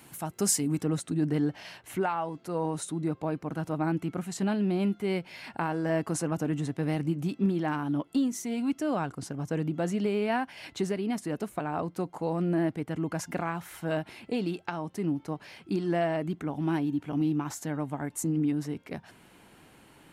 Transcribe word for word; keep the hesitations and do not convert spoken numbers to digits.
fatto seguito allo studio del flauto, studio poi portato avanti professionalmente al Conservatorio Giuseppe Verdi di Milano. In seguito al Conservatorio di Basilea Cesarini ha studiato flauto con Peter Lucas Graf e lì ha ottenuto il diploma, i diplomi Master of Arts in Music.